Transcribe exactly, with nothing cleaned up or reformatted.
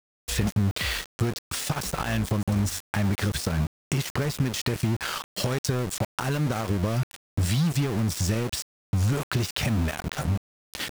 finden, wird fast allen von uns ein Begriff sein. Ich spreche mit Steffi heute vor allem darüber, wie wir uns selbst wirklich kennenlernen können.